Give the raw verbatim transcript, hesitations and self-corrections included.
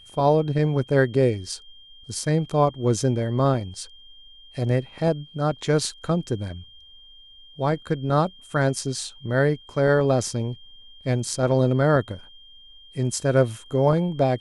followed him with their gaze. The same thought was in their minds, and it had not just come to them. Why could not Francis marry Claire Lessing and settle in America, instead of going back